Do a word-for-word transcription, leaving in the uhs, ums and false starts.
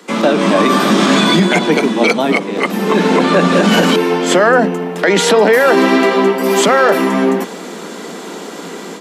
Okay, you can pick up my mic here. Sir, are you still here? Sir?